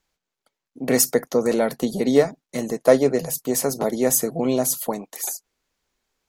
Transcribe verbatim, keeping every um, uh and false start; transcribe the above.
Respecto de la artillería, el detalle de las piezas varía según las fuentes.